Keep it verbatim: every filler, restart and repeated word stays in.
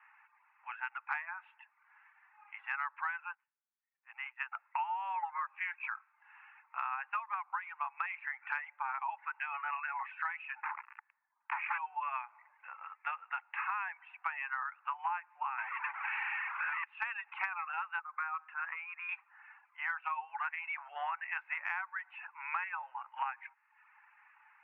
was in the past, he's in our present, and he's in all of our future. Uh, I thought about bringing my measuring tape. I often do a little illustration to show uh, the, the time span or the lifeline. It's said in Canada that about eighty years old, eighty-one, is the average male life.